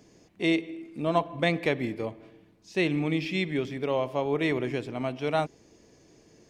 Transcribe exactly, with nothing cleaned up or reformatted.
e non ho ben capito se il municipio si trova favorevole, cioè se la maggioranza